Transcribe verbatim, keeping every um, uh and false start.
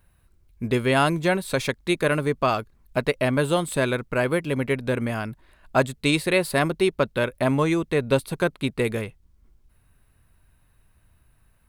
ਦਿੱਵਯਾਂਗਜਨ ਸਸ਼ਕਤੀਕਰਣ ਵਿਭਾਗ ਅਤੇ Amazon seller private limited ਦਰਮਿਆਨ ਅੱਜ ਤੀਸਰੇ ਸਹਿਮਤੀ ਪੱਤਰ ਐੱਮ ਓ ਯੂ ਤੇ ਦਸਤਖਤ ਕੀਤੇ ਗਏ।